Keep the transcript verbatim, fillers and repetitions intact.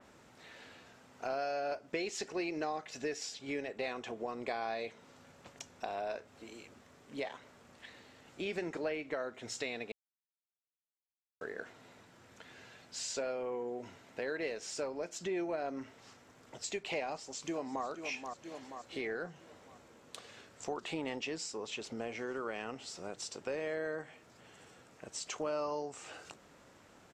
Uh, basically knocked this unit down to one guy. Uh, yeah. Even Glade Guard can stand against warrior. So there it is. So let's do um, let's do chaos. Let's do a march, do a mar do a march here. fourteen inches. So let's just measure it around. So that's to there. That's twelve.